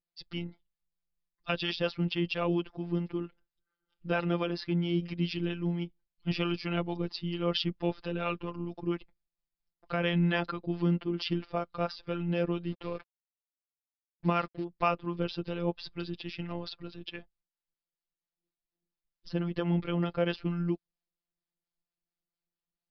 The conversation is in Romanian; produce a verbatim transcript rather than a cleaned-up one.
spini. Aceștia sunt cei ce aud cuvântul, dar năvălesc în ei grijile lumii, înșelăciunea bogățiilor și poftele altor lucruri, care înneacă cuvântul și îl fac astfel neroditor. Marcu patru, versetele optsprezece și nouăsprezece. Să ne uităm împreună care sunt lucrurile